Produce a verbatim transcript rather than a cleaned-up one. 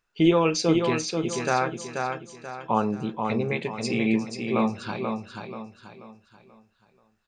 He also guest starred on the animated series Clone High.